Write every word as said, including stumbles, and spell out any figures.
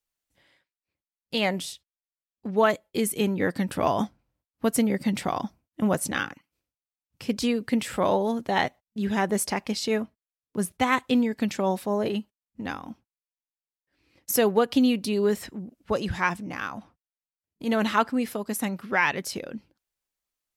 And what is in your control? What's in your control and what's not? Could you control that you had this tech issue? Was that in your control fully? No. So what can you do with what you have now? You know, and how can we focus on gratitude?